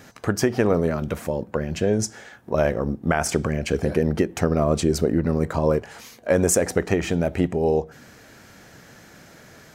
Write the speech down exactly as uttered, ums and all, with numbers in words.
particularly on default branches, like, or master branch, I think, yeah. in Git terminology is what you would normally call it. And this expectation that people